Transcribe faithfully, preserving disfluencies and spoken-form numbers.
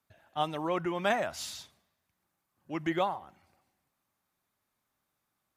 on the road to Emmaus would be gone.